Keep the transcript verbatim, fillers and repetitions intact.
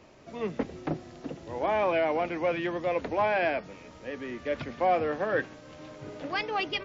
Hmm. For a while there, I wondered whether you were going to blab and maybe get your father hurt. When do I get